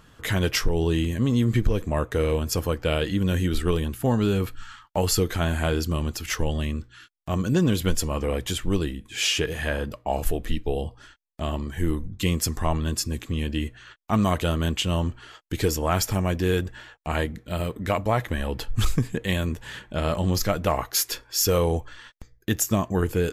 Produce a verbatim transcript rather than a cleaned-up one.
kind of trolly. I mean, even people like Marco and stuff like that, even though he was really informative, also kind of had his moments of trolling. Um, and then there's been some other like just really shithead, awful people um, who gained some prominence in the community. I'm not going to mention them because the last time I did, I uh, got blackmailed and uh, almost got doxxed. So it's not worth it.